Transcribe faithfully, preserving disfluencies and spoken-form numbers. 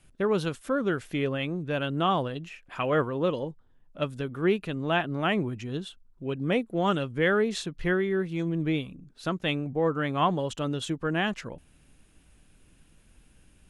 There was a further feeling that a knowledge, however little, of the Greek and Latin languages would make one a very superior human being, something bordering almost on the supernatural.